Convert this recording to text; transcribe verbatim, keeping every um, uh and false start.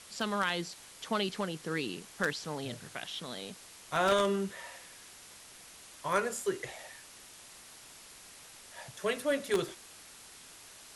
summarize twenty twenty-three personally and professionally? Um, honestly, twenty twenty-two was